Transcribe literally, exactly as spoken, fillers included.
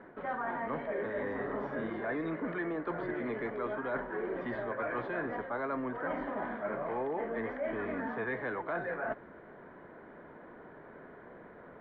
¿no? Eh, si hay un incumplimiento, pues se tiene que clausurar, si es lo que procede, se paga la multa o este, se deja el local.